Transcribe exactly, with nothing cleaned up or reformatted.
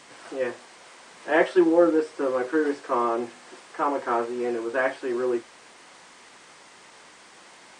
Yeah. I actually wore this to my previous con, Kamikaze, and it was actually really